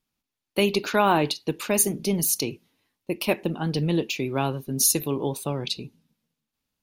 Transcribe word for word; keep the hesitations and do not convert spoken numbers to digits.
They decried the present dynasty that kept them under military rather than civil authority.